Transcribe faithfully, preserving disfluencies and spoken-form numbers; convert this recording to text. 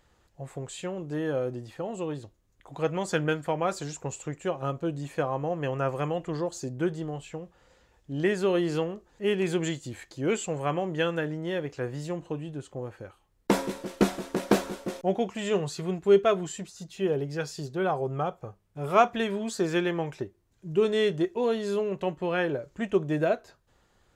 en fonction des, euh, des différents horizons. Concrètement, c'est le même format, c'est juste qu'on structure un peu différemment, mais on a vraiment toujours ces deux dimensions, les horizons et les objectifs, qui eux sont vraiment bien alignés avec la vision produit de ce qu'on va faire. En conclusion, si vous ne pouvez pas vous substituer à l'exercice de la roadmap, rappelez-vous ces éléments clés. Donnez des horizons temporels plutôt que des dates.